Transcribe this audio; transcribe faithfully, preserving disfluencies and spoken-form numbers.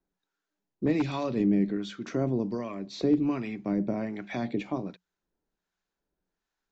Many holidaymakers who travel abroad save money by buying a package holiday.